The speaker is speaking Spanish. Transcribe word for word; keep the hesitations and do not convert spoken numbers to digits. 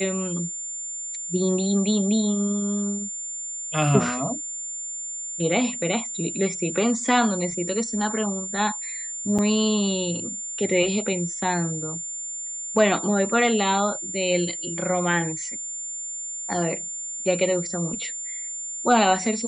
Em, din, din, din, din. Uf, Ajá. mira, espera, estoy- lo estoy pensando. Necesito que sea una pregunta muy que te deje pensando. Bueno, me voy por el lado del romance. A ver, ya que te gusta mucho. Bueno, va a ser